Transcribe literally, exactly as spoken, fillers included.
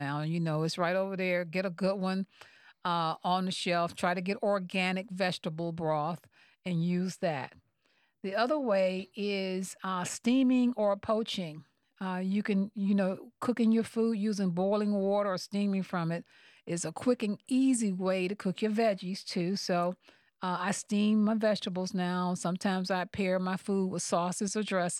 Now, you know, it's right over there. Get a good one uh, on the shelf. Try to get organic vegetable broth and use that. The other way is uh, steaming or poaching. Uh, you can, you know, cooking your food using boiling water or steaming from it is a quick and easy way to cook your veggies too. So uh, I steam my vegetables now. Sometimes I pair my food with sauces or dressing.